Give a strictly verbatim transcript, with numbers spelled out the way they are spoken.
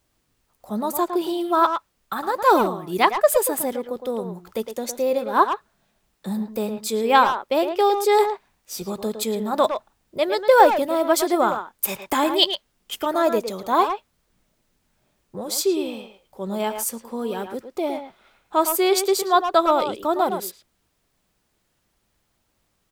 この作品はあなたをリラックスさせることを目的としているわ。運転中や勉強中、仕事中など眠ってはいけない場所では絶対に聞かないでちょうだい。もしこの約束を破って発生してしまったいかなる